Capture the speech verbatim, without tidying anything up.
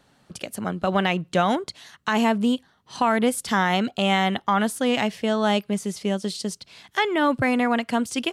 to get someone. But when I don't, I have the hardest time. And honestly, I feel like Missus Fields is just a no-brainer when it comes to